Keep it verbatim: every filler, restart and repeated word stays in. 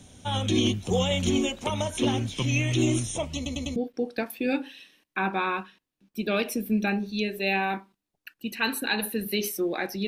Hochburg dafür, aber die Leute sind dann hier sehr, die tanzen alle für sich so, also